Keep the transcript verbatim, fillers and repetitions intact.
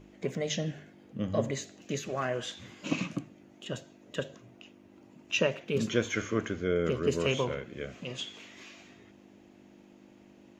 definition mm-hmm. of this these wires. Just just check this. Just refer to the this, reverse this table. Side, yeah. Yes.